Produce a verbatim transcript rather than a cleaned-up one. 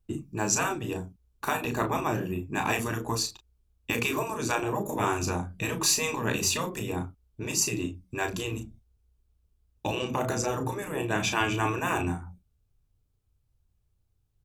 na Zambia kandi ekagwa amariri na Ivory Coast. Ekaiha omu ruzaana rw'okubanza erikusingurwa Ethiopia, Misiri na Guinea. Omu mpaka za rukumi rwenda nshanju na munaana